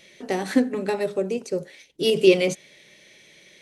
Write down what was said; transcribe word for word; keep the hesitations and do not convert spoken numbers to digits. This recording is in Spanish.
nunca mejor dicho, y tienes